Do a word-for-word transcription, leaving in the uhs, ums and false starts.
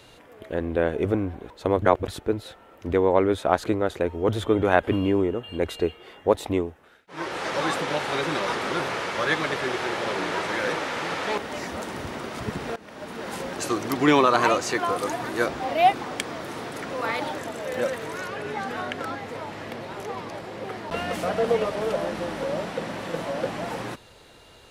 and uh, even some of our participants, they were always asking us like, what is going to happen new, you know, next day, what's new. So बुढी वाला राखेर check गर्नु या red white या